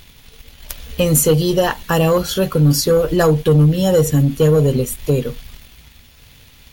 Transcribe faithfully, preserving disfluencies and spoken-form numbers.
Enseguida Aráoz reconoció la autonomía de Santiago del Estero.